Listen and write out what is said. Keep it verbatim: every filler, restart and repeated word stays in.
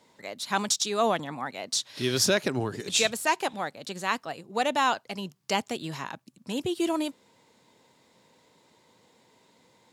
mortgage? How much do you owe on your mortgage? Do you have a second mortgage? Do you have a second mortgage? Exactly. What about any debt that you have? Maybe you don't even